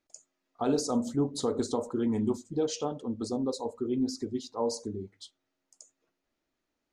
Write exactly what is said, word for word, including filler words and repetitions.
Alles am Flugzeug ist auf geringen Luftwiderstand und besonders auf geringes Gewicht ausgelegt.